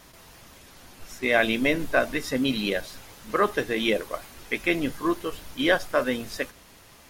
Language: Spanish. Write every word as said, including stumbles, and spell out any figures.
Se alimenta de semillas, brotes de hierba, pequeños frutos y hasta de insectos.